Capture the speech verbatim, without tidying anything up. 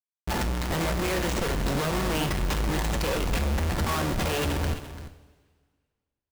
and that we are the sort of lonely mistake on a